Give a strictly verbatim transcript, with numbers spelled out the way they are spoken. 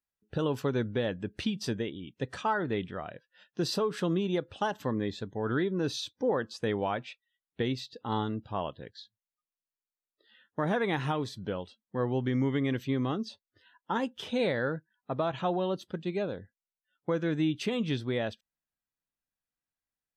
pillow for their bed, the pizza they eat, the car they drive, the social media platform they support, or even the sports they watch based on politics. We're having a house built where we'll be moving in a few months. I care about how well it's put together, whether the changes we asked